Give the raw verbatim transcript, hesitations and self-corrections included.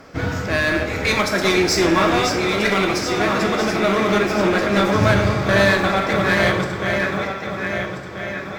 Ε, είμαστε και η μισή ομάδα, λίγο είμαστε συμμέτες, οπότε μετά να βρούμε το ρυθμό, μέχρι να βρούμε ε, τα πατήματα.